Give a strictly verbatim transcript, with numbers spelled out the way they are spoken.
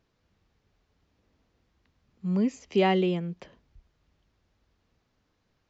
мыс фиолент